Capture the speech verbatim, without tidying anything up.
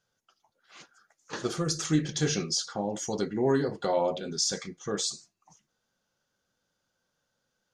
The first three petitions called for the glory of God in the second person.